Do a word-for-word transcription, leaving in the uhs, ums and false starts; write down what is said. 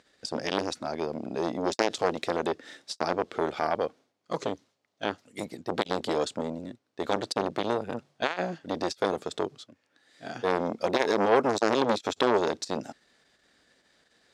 som alle har snakket om. I U S A tror jeg, de kalder det Sniper Pearl Harbor. Okay. Ja. Det billede giver også mening. Ikke? Det er godt at tale billeder her, ja, ja. Fordi det er svært at forstå. Så. Ja. Øhm, og det, Morten har så heldigvis forstået, at sin